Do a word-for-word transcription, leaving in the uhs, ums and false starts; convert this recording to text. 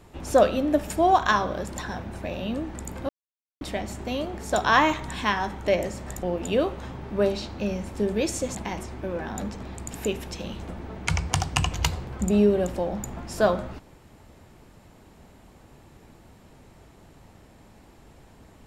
So in the four hours time frame, interesting. So I have this for you, which is the resistance at around fifty. Beautiful. So